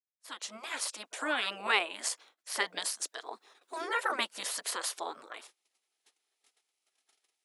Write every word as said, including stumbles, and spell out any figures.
"Such nasty, prying ways," said Missus Biddle, "will never make you successful in life."